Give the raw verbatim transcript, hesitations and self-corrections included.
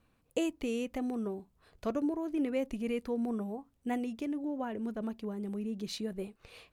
ĩtĩĩte mũno tondũ mũrũthi nĩ wetigĩrĩtwo mũno na ningĩ nĩguo warĩ mũthamaki wa nyamũ iria ingĩ ciothe.